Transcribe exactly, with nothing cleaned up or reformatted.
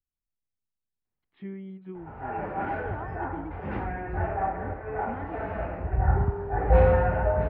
注意情報。